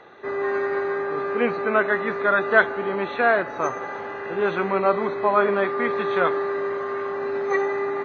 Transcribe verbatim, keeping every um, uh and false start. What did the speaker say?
В принципе, на каких скоростях перемещается. Режем мы на двух с половиной тысячах.